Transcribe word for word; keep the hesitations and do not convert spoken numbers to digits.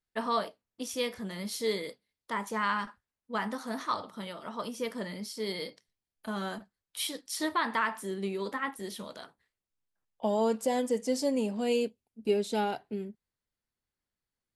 然后一些可能是大家玩得很好的朋友，然后一些可能是呃吃吃饭搭子、旅游搭子什么的。哦，这样子就是你会，比如说，嗯。